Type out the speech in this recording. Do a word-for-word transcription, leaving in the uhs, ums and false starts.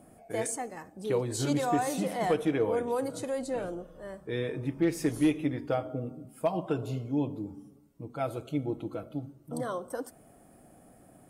T S H, de que é um exame tireoide, específico é, para tireoide. Hormônio tiroidiano. É. É, de perceber que ele está com falta de iodo, no caso aqui em Botucatu? Não, não tanto